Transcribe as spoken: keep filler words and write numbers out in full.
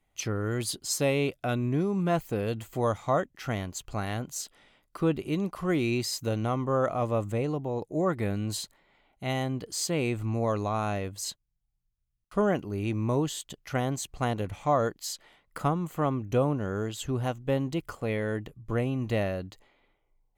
Researchers say a new method for heart transplants could increase the number of available organs and save more lives. Currently, most transplanted hearts come from donors who have been declared brain dead.